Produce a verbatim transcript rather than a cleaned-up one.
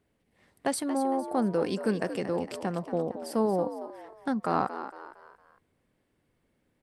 私も今度行くんだけど、北の方。そう。なんか、